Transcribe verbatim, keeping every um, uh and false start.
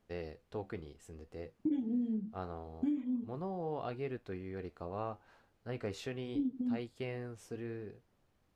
で遠くに住んでて、うんうんあの、うんうん物をあげるというよりかは、何か一緒にうんうん体験する